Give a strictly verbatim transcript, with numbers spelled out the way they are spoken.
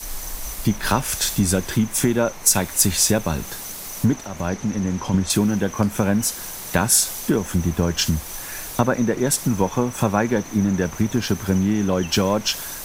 Die Kraft dieser Triebfeder zeigt sich sehr bald. Mitarbeiten in den Kommissionen der Konferenz, das dürfen die Deutschen. Aber in der ersten Woche verweigert ihnen der britische Premier Lloyd George